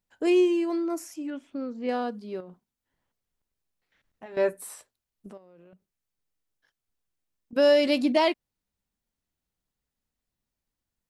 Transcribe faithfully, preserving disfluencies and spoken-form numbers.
Ay onu nasıl yiyorsunuz ya diyor. Evet. Doğru. Böyle gider